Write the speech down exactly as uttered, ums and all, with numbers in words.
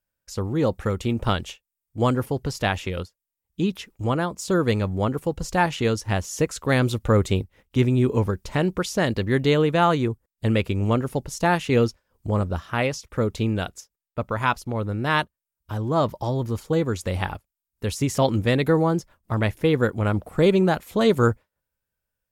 It's a real protein punch. Wonderful pistachios. Each one-ounce serving of Wonderful pistachios has six grams of protein, giving you over ten percent of your daily value and making Wonderful pistachios one of the highest protein nuts. But perhaps more than that, I love all of the flavors they have. Their sea salt and vinegar ones are my favorite when I'm craving that flavor,